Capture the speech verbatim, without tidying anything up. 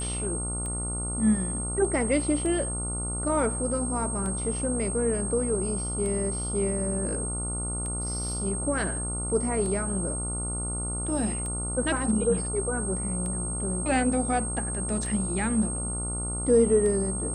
事。嗯，就感觉其实高尔夫的话吧，其实每个人都有一些些习惯不太一样的，对，就发球的习惯不太一样，对，不然的话打的都成一样的了。对对对对对。